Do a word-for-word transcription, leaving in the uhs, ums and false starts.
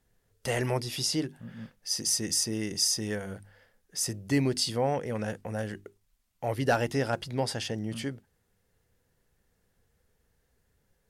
tellement difficile. Mmh. C'est, c'est, c'est, c'est, euh, c'est démotivant et on a, on a envie d'arrêter rapidement sa chaîne YouTube. Mmh.